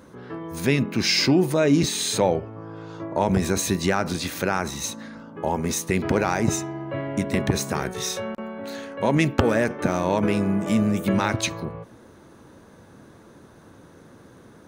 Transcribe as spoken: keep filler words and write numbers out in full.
vento, chuva e sol, homens assediados de frases, homens temporais e tempestades, homem poeta, homem enigmático,